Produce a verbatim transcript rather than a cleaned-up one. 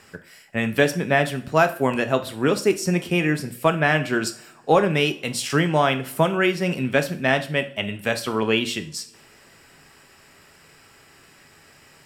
an investment management platform that helps real estate syndicators and fund managers automate and streamline fundraising, investment management, and investor relations.